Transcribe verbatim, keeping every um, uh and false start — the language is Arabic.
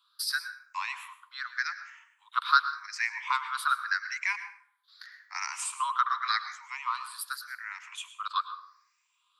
سن ضعيف وكبير وكده، وجاب حد زي محامي مثلا من امريكا على اساس ان هو كان راجل عجوز وغني وعايز يستثمر فلوسه في بريطانيا.